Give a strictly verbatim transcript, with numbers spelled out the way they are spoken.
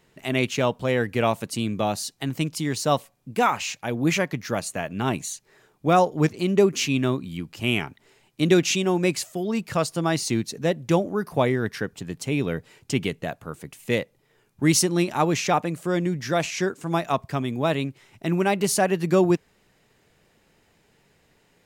N H L player get off a team bus and think to yourself, gosh, I wish I could dress that nice. Well, with Indochino, you can. Indochino makes fully customized suits that don't require a trip to the tailor to get that perfect fit. Recently, I was shopping for a new dress shirt for my upcoming wedding, and when I decided to go with